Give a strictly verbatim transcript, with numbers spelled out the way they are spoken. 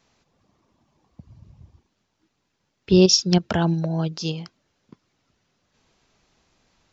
песня про моди